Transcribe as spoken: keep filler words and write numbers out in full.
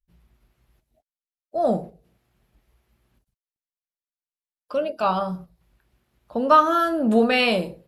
어, 그러니까 건강한 몸에